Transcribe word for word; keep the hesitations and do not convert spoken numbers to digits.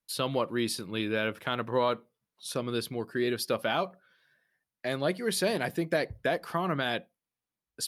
somewhat recently that have kind of brought some of this more creative stuff out. And like you were saying, I think that that Chronomat,